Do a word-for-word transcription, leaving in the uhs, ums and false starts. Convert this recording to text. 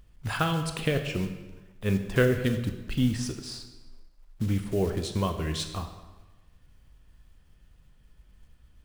The hounds catch him and tear him to pieces before his mother is up.